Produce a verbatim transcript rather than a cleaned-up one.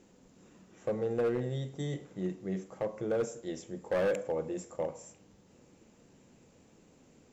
Familiarity with calculus is required for this course.